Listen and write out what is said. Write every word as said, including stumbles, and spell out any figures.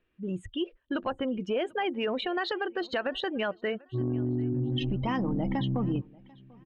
bliskich lub o tym, gdzie znajdują się nasze wartościowe przedmioty. W szpitalu lekarz powie: